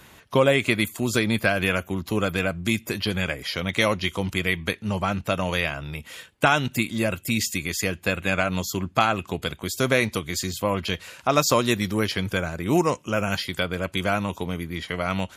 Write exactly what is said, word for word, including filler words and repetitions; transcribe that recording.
colei che diffuse in Italia la cultura della Beat Generation e che oggi compirebbe novantanove anni. Tanti gli artisti che si alterneranno sul palco per questo evento che si svolge alla soglia di due centenari. Uno, la nascita della Pivano, come vi dicevamo,